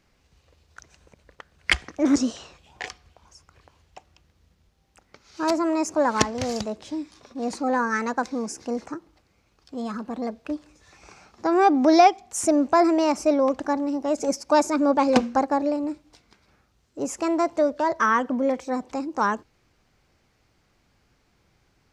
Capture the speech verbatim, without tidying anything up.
अरे और हमने इसको लगा लिया। ये देखिए, ये इसको लगाना काफ़ी मुश्किल था, ये यहाँ पर लग गई। तो हमें बुलेट सिंपल हमें ऐसे लोड करने हैं गाइस। इसको ऐसे हमें पहले ऊपर कर लेना है। इसके अंदर टोटल आठ बुलेट रहते हैं, तो आठ